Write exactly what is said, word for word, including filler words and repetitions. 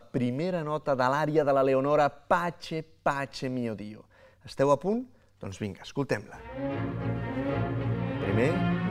primera nota de l'ària de la Leonora Pace, Pace mio Dio. Esteu a punt? Doncs vinga, escoltem-la. Primer...